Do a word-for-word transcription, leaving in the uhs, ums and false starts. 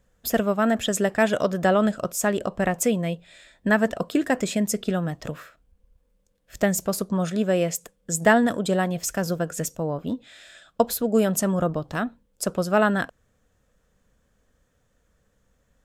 obserwowane przez lekarzy oddalonych od sali operacyjnej nawet o kilka tysięcy kilometrów. W ten sposób możliwe jest zdalne udzielanie wskazówek zespołowi obsługującemu robota, co pozwala na